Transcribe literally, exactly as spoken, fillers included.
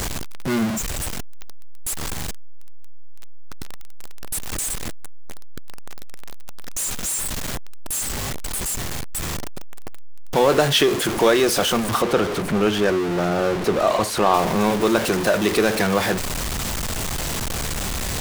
هو ده شيء في كويس عشان خاطر التكنولوجيا اللي بتبقى اسرع. انا بقول لك انت قبل كده كان الواحد